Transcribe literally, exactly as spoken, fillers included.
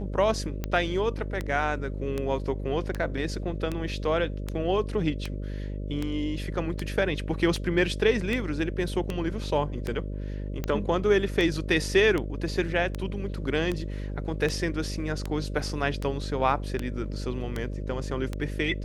O próximo tá em outra pegada, com o autor com outra cabeça, contando uma história com outro ritmo. E fica muito diferente, porque os primeiros três livros ele pensou como um livro só, entendeu? Então, quando ele fez o terceiro, o terceiro já é tudo muito grande, acontecendo assim, as coisas, os personagens estão no seu ápice ali dos seus momentos. Então, assim, é um livro perfeito.